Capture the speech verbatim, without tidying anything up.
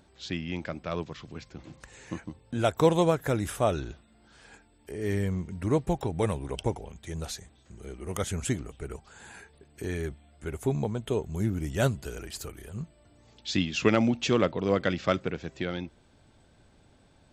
Sí, encantado, por supuesto. La Córdoba califal eh, duró poco, bueno, duró poco, entiéndase, duró casi un siglo, pero, eh, pero fue un momento muy brillante de la historia, ¿no? Sí, suena mucho la Córdoba califal, pero efectivamente